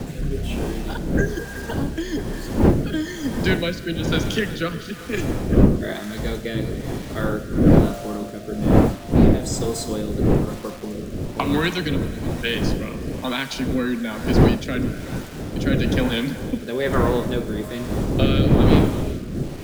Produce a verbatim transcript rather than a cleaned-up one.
Dude, my screen just says kick Josh. Alright, I'm gonna go get our uh, portal covered now. We have soul soil to cover up our portal. I'm worried they're gonna put the base, bro. I'm actually worried now because we tried we tried to kill him. Then we have our roll of no griefing. Uh, I mean,